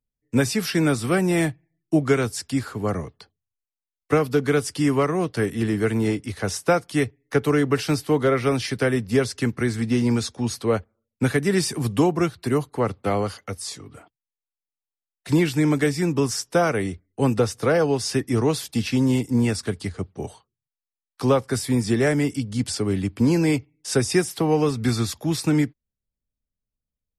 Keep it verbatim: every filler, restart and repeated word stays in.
носивший название «У городских ворот». Правда, городские ворота, или вернее их остатки, которые большинство горожан считали дерзким произведением искусства, находились в добрых трех кварталах отсюда. Книжный магазин был старый, он достраивался и рос в течение нескольких эпох. Кладка с вензелями и гипсовой лепниной соседствовала с безыскусными